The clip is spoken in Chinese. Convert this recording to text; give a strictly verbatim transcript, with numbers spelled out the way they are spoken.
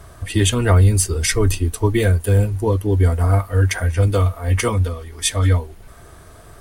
皮生长因子、受体突变等过度表达而产生的癌症的有效药物。